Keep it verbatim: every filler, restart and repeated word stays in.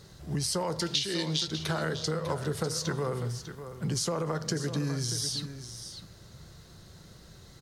We sought to change the character of the festival and the sort of activities